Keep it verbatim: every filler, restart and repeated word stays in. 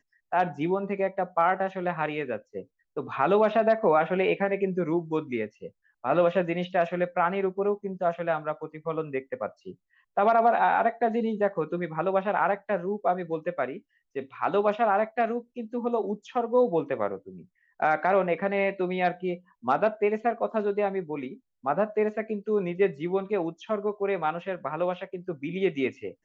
তার জীবন থেকে একটা পার্ট আসলে হারিয়ে যাচ্ছে। তো ভালোবাসা দেখো আসলে এখানে কিন্তু রূপ বদলিয়েছে। ভালোবাসা জিনিসটা আসলে প্রাণীর উপরেও কিন্তু আসলে আমরা প্রতিফলন দেখতে পাচ্ছি। তারপর আবার আ- আরেকটা জিনিস দেখো তুমি, ভালোবাসার আরেকটা রূপ আমি বলতে পারি যে ভালোবাসার আরেকটা রূপ কিন্তু হলো উৎসর্গও বলতে পারো তুমি। আহ কারণ এখানে তুমি আর কি, মাদার তেরেসার কথা যদি আমি বলি, মাদার তেরেসা কিন্তু নিজের জীবনকে উৎসর্গ করে মানুষের ভালোবাসা কিন্তু বিলিয়ে দিয়েছে।